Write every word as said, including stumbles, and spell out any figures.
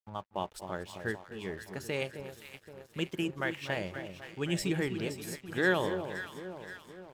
mga pop stars, her peers. Kasi may trademark siya eh. When you see her lips, girl,